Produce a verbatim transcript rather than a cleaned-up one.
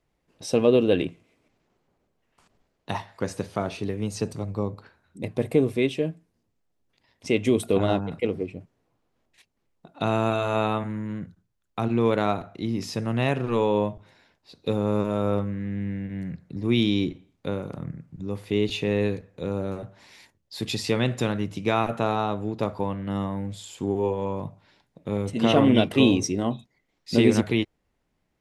Salvador Dalì. Eh, questo è facile, Vincent Van Gogh. E perché lo fece? Sì, è giusto, ma Eh, perché lo fece? ehm, allora, i- se non erro, s- ehm, lui ehm, lo fece eh, successivamente a una litigata avuta con un suo eh, Sì, caro diciamo una amico. crisi, no? Una Sì, crisi. una crisi.